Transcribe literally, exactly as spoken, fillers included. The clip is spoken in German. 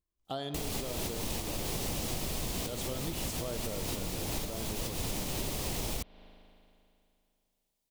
Eine Sache, das war nichts weiter als eine kleine Kosmetik.